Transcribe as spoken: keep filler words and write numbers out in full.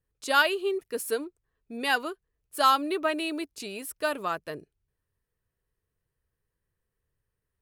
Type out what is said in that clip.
چایہِ ہِنٛدؠ قٕسٕم مٮ۪وٕ ژامنہِ بَنیمٕتؠ چیٖز کَر واتن؟